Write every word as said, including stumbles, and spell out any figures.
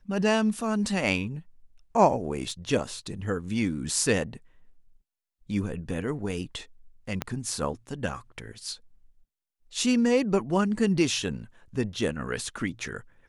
Madame Fontaine, always just in her views, said, "You had better wait and consult the doctors." She made but one condition, the generous creature,